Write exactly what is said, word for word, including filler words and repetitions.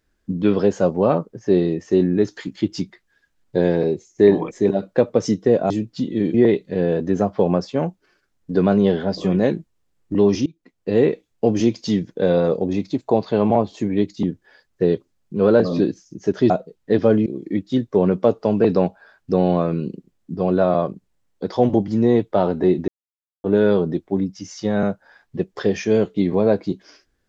devrait savoir, c'est, c'est l'esprit critique. Euh, c'est, Ouais, c'est la capacité à étudier euh, des informations de manière ouais, rationnelle, logique et objective. Euh, objective contrairement à subjective. C'est, voilà, ouais, ce- c'est très évalu- utile pour ne pas tomber dans, dans, euh, dans la, être embobiné par des, des parleurs, des politiciens, des prêcheurs qui, voilà, qui,